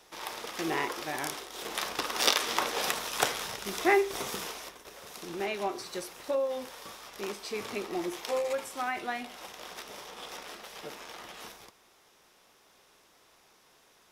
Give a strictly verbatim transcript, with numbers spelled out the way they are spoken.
the neck there. Okay, you may want to just pull these two pink ones forward slightly.